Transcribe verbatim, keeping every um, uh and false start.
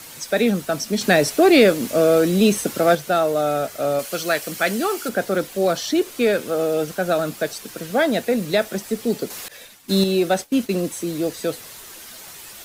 С Парижем там смешная история. Ли сопровождала пожилая компаньонка, которая по ошибке заказала им в качестве проживания отель для проституток. И воспитанницы ее все